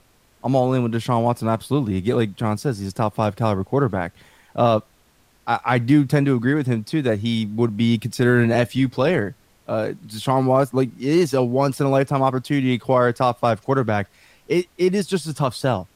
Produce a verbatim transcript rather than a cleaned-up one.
I'm all in with Deshaun Watson. Absolutely. You get, like John says, he's a top five caliber quarterback. Uh, I, I do tend to agree with him too that he would be considered an F U player. Uh, Deshaun Watson, like, it is a once in a lifetime opportunity to acquire a top five quarterback. It it is just a tough sell.